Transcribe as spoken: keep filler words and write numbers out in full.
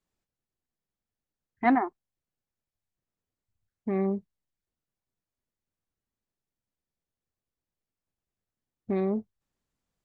है ना। हम्म। हम्म।